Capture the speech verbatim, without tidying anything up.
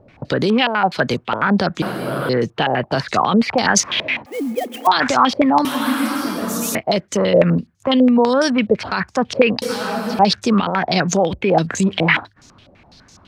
for det her, for det barn, der, bliver, der, der skal omskæres. Og det er også enormt, at øh, den måde, vi betragter ting rigtig meget af, hvor det er, vi er.